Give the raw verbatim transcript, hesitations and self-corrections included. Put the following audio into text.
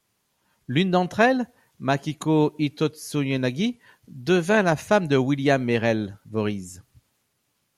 L'une d'entre elles, Makiko Hitotsuyanagi, devint la femme de William Merrell Voorhees.